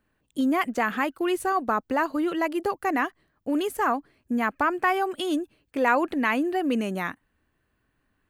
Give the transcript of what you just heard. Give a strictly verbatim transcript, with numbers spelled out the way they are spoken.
ᱤᱧᱟᱹᱜ ᱡᱟᱦᱟᱸᱭ ᱠᱩᱲᱤ ᱥᱟᱶ ᱵᱟᱯᱞᱟ ᱦᱩᱭᱩᱜ ᱞᱟᱹᱜᱤᱫᱚᱜ ᱠᱟᱱᱟ ᱩᱱᱤ ᱥᱟᱶ ᱧᱟᱯᱟᱢ ᱛᱟᱭᱚᱢ ᱤᱧ ᱠᱞᱟᱣᱩᱰ ᱱᱟᱭᱤᱱ ᱨᱮ ᱢᱤᱱᱟᱹᱧᱟ ᱾